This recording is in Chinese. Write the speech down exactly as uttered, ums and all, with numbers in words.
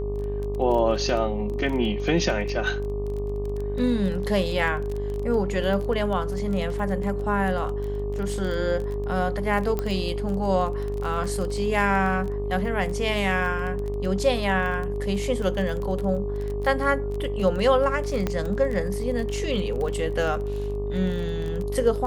我想跟你分享一下。嗯，可以呀，因为我觉得互联网这些年发展太快了，就是呃，大家都可以通过啊、呃、手机呀、聊天软件呀、邮件呀，可以迅速的跟人沟通。但它有没有拉近人跟人之间的距离？我觉得，嗯，这个话